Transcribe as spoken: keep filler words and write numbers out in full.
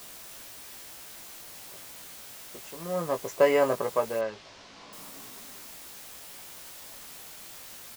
Почему она постоянно пропадает?